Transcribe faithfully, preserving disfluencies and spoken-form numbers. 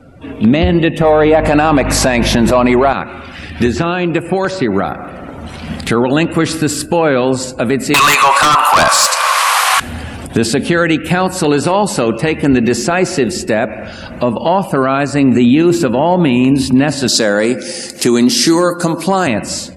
mandatory economic sanctions on Iraq designed to force Iraq to relinquish the spoils of its illegal conquest. The Security Council has also taken the decisive step of authorizing the use of all means necessary to ensure compliance